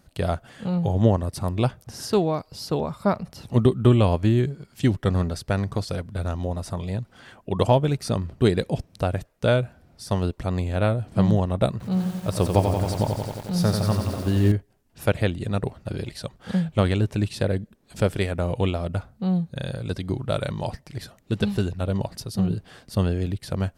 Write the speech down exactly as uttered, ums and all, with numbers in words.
mm. och månadshandla. Så, så skönt. Och då, då la vi ju fjortonhundra spänn kostar den här månadshandlingen. Och då har vi liksom, då är det åtta rätter som vi planerar för mm. månaden. Mm. Alltså, alltså vardagsmat. Mm. Sen så handlar vi ju för helgerna då, när vi liksom mm. lagar lite lyxigare för fredag och lördag. Mm. Eh, lite godare mat liksom. Lite mm. finare mat så, som, mm. vi, som vi vill lyxa med.